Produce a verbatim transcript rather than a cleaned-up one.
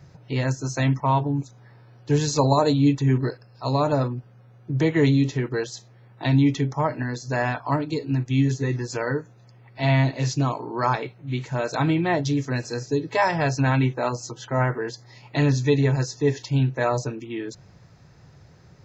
he has the same problems. There's just a lot of YouTuber, a lot of bigger YouTubers and YouTube partners that aren't getting the views they deserve, and it's not right. Because I mean, Matt G, for instance, the guy has ninety thousand subscribers and his video has fifteen thousand views.